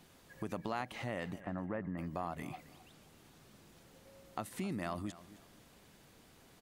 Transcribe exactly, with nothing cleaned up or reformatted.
with a black head and a reddening body. A female whose